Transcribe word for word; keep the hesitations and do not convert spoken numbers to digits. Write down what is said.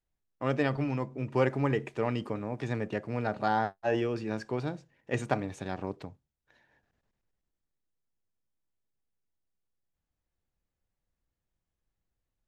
Uno tenía como uno- un poder como electrónico, ¿no? Que se metía como en las radios y esas cosas. Eso también estaría roto.